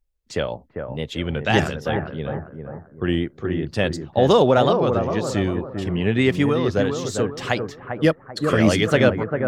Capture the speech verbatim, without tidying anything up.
till niche, even at that, it's like, you know, you know, pretty, pretty intense. Although what I love about the jiu-jitsu community, if you will, is that it's just so tight. Yep. It's crazy. Like, it's like a